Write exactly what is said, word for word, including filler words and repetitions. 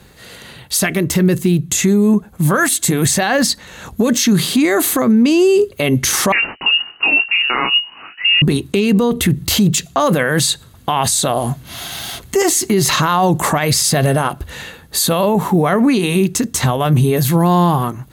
Second Timothy two, verse two says, what you hear from me and trust be able to teach others also. This is how Christ set it up. So who are we to tell him he is wrong?